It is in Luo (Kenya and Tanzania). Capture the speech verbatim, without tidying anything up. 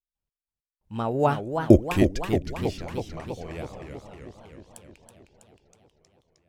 Maua o Kit Kit.